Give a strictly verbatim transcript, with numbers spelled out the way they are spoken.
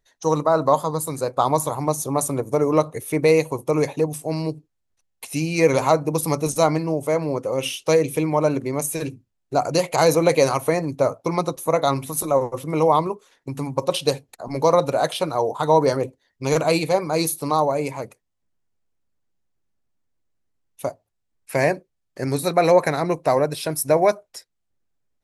شغل بقى البواخر مثلا زي بتاع مسرح مصر مثلا، يفضلوا يقول لك افيه بايخ ويفضلوا يحلبوا في امه كتير لحد بص ما تزهق منه وفاهم وما تبقاش طايق الفيلم ولا اللي بيمثل. لا ضحك، عايز اقول لك يعني حرفيا انت طول ما انت بتتفرج على المسلسل او الفيلم اللي هو عامله انت ما بتبطلش ضحك، مجرد رياكشن او حاجه هو بيعملها من غير اي فاهم اي اصطناع واي حاجه. ف... فاهم. المسلسل بقى اللي هو كان عامله بتاع ولاد الشمس دوت،